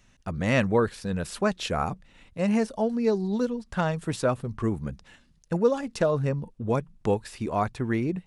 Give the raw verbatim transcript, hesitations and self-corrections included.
A man works in a sweatshop and has only a little time for self-improvement. And will I tell him what books he ought to read?